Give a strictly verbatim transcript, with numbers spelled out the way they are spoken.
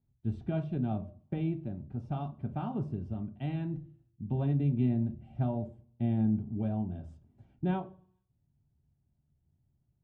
discussion of faith and Catholicism and blending in health and wellness. Now,